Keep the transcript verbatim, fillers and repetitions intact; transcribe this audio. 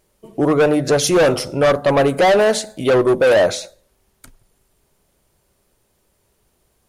Organitzacions nord-americanes i europees.